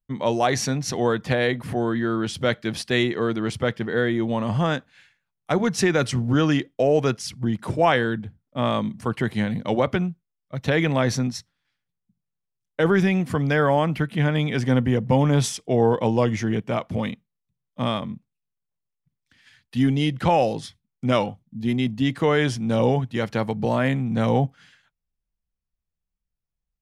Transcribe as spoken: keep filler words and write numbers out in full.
a license or a tag for your respective state or the respective area you want to hunt, I would say that's really all that's required um, for turkey hunting. A weapon, a tag and license. Everything from there on, turkey hunting is going to be a bonus or a luxury at that point. Um, do you need calls? No. Do you need decoys? No. Do you have to have a blind? No.